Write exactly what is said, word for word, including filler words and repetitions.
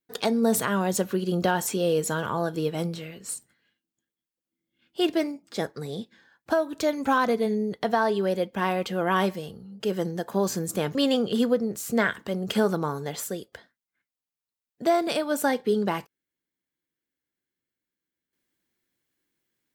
endless hours of reading dossiers on all of the Avengers. He'd been gently poked and prodded and evaluated prior to arriving, given the Coulson stamp, meaning he wouldn't snap and kill them all in their sleep. Then it was like being back